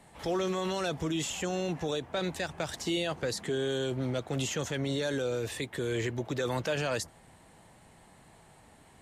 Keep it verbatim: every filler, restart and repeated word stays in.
Pour le moment, la pollution pourrait pas me faire partir parce que ma condition familiale fait que j'ai beaucoup d'avantages à rester.